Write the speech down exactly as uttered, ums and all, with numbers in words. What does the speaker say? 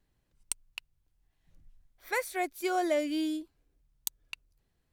Fesretiwo le ɣi.